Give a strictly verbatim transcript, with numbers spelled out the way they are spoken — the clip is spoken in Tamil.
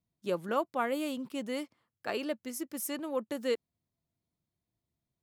எவ்ளோ பழைய இங்க் இது, கைல பிசுபிசுன்னு ஒட்டுது.